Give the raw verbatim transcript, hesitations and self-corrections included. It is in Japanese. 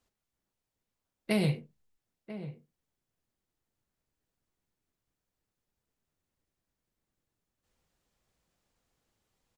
ええ、ええ、